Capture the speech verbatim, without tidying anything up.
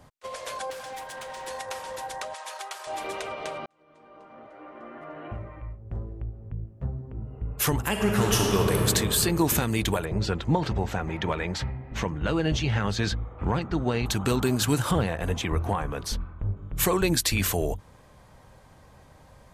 From agricultural buildings to single-family dwellings and multiple-family dwellings, from low-energy houses right the way to buildings with higher energy requirements, Frolings T four